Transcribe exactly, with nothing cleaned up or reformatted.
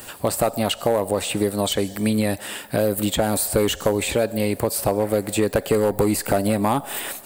ostatnia szkoła właściwie w naszej gminie, wliczając tutaj szkoły średnie i podstawowe, gdzie takiego boiska nie ma.